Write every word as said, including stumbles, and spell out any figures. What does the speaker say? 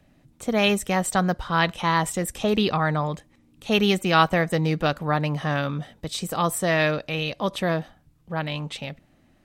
Today's guest on the podcast is Katie Arnold. Katie is the author of the new book, Running Home, but she's also a ultra running champion.